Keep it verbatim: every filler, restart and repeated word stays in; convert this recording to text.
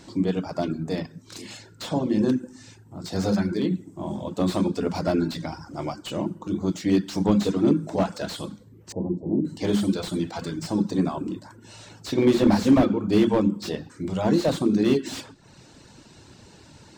분배를 받았는데 처음에는 제사장들이 어떤 성읍들을 받았는지가 나왔죠. 그리고 그 뒤에 두 번째로는 고앗 자손, 세 번째는 게르손 자손이 받은 성읍들이 나옵니다. 지금 이제 마지막으로 네 번째 무라리 자손들이